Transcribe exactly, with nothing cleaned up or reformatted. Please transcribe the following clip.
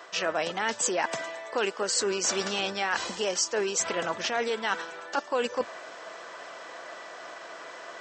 država i nacija, koliko su izvinjenja gestovi iskrenog žaljenja, a koliko